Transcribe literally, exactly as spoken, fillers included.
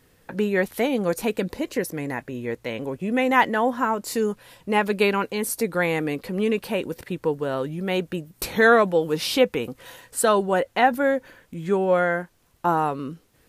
be your thing, or taking pictures may not be your thing, or you may not know how to navigate on Instagram and communicate with people well. You may be terrible with shipping. So whatever your um